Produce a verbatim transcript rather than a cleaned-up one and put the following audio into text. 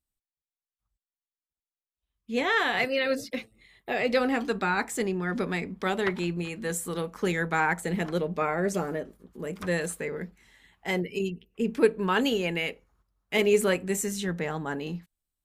Yeah, I mean, I was I don't have the box anymore, but my brother gave me this little clear box and had little bars on it like this. They were, and he he put money in it, and he's like, "This is your bail money."